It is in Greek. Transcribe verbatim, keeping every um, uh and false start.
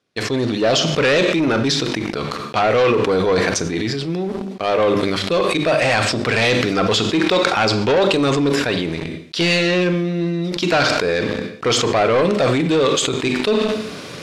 Και αφού είναι η δουλειά σου, πρέπει να μπει στο TikTok. Παρόλο που εγώ είχα τις αντιρρήσεις μου, παρόλο που είναι αυτό, είπα, ε, αφού πρέπει να μπω στο TikTok, ας μπω και να δούμε τι θα γίνει. Και μ, κοιτάξτε, προς το παρόν τα βίντεο στο TikTok